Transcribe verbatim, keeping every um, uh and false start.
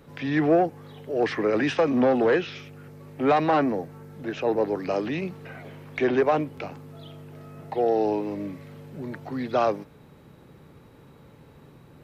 Vivo o surrealista no lo es. La mano de Salvador Dalí, que levanta con un cuidado